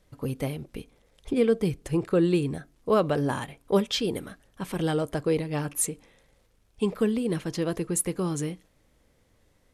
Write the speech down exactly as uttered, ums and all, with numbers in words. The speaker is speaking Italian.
A quei tempi, gliel'ho detto, in collina, o a ballare, o al cinema, a far la lotta coi ragazzi. In collina facevate queste cose?